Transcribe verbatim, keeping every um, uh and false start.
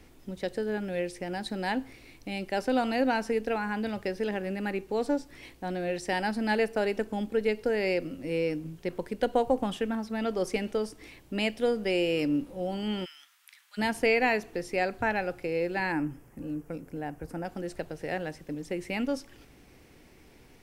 muchachos de la Universidad Nacional. En el caso de la UNED van a seguir trabajando en lo que es el Jardín de Mariposas. La Universidad Nacional está ahorita con un proyecto de, eh, de poquito a poco construir más o menos doscientos metros de un, una acera especial para lo que es la, la persona con discapacidad, la siete mil seiscientos.